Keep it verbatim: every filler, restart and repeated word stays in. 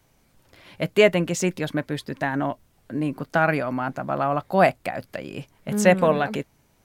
Et tietenkin sitten, jos me pystytään o, niin kuin tarjoamaan tavallaan olla koekäyttäjiä, että mm-hmm. Sepollakin